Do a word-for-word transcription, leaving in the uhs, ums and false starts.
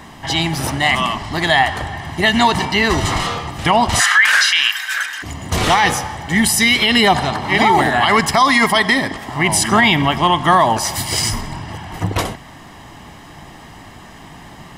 James's neck. Uh. Look at that. He doesn't know what to do. Don't screen cheat. Guys, do you see any of them anywhere? No. I would tell you if I did. We'd oh, scream no. like little girls.